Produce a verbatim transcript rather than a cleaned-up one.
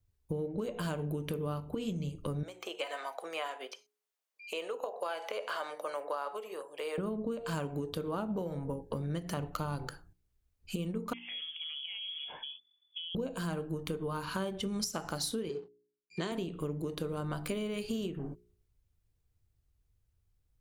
ogwe aha ruguuto rwa kwini omu miti igana makumi abiri. Hinduka okwate aha mukono gwa buryo reero ogwe aha ruguuto rwa bombo omu mita rukaaga. Hinduka ogwe aha ruguuto rwa Haji Musa Kasure nari oruguuto rwa Makerere Hiiru